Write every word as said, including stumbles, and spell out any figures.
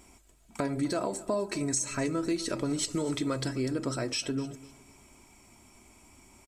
Beim Wiederaufbau ging es Heimerich aber nicht nur um die materielle Bereitstellung.